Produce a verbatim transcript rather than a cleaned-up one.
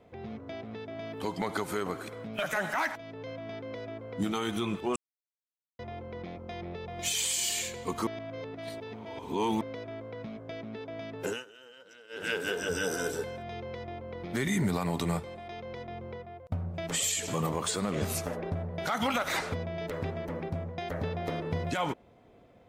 Tokmak kafaya bakın. Erkan kalk! Günaydın. Şşş, akıl. Ol. Vereyim mi lan oduna? Şşş, bana baksana bir. Kalk buradan! Ya